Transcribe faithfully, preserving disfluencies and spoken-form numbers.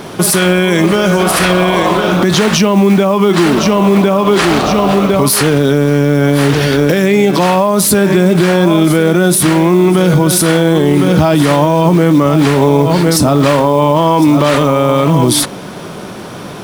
حسین به حسین به جا جامونده ها بگو جامونده ها بگو جامونده ها حسین ای قاصد دل برسون به حسین پیام منو سلام بر حسین